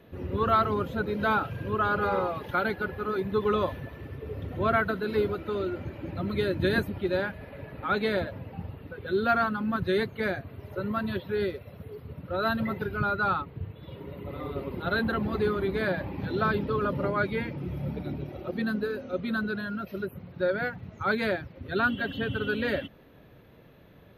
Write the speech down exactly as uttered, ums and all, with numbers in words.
ನೂರಾರು ವರ್ಷದಿಂದ ನೂರಾರು ಕಾರ್ಯಕರ್ತರು ಹಿಂದೂಗಳು ಹೋರಾಟದಲ್ಲಿ ಇವತ್ತು ನಮಗೆ ಜಯ ಸಿಕ್ಕಿದೆ. ಹಾಗೆ ಎಲ್ಲರ ನಮ್ಮ ಜಯಕ್ಕೆ ಸನ್ಮಾನ್ಯ ಶ್ರೀ ಪ್ರಧಾನಮಂತ್ರಿಗಳಾದ ನರೇಂದ್ರ ಮೋದಿ ಅವರಿಗೆ ಎಲ್ಲ ಹಿಂದೂಗಳ ಪರವಾಗಿ ಅಭಿನಂದ ಅಭಿನಂದನೆಯನ್ನು ಸಲ್ಲಿಸುತ್ತಿದ್ದೇವೆ. ಹಾಗೆ ಯಲಹಂಕ ಕ್ಷೇತ್ರದಲ್ಲಿ